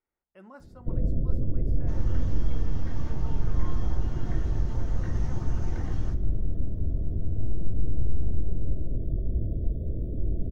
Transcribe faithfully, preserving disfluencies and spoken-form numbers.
unless someone explicitly says.